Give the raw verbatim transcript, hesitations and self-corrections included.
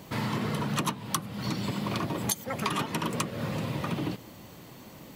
Smoke coming out.